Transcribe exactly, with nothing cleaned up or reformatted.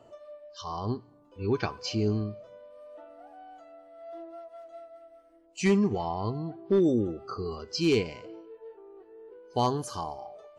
唐·刘长卿。君王不可见，芳草